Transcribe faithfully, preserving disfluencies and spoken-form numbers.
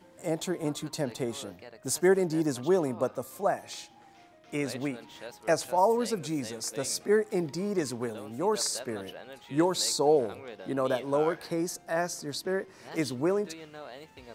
enter into temptation. The spirit indeed is willing, but the flesh is weak. As followers of Jesus, the spirit indeed is willing. Your spirit, your soul, you know, that lowercase s, your spirit is willing to